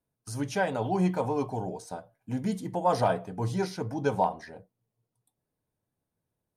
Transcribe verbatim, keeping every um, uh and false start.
Звичайна логіка великороса: любіть і поважайте, бо гірше буде вам же.